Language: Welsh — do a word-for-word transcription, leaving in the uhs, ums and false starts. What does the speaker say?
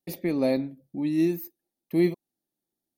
Cais Bilen, ŵydd, dwy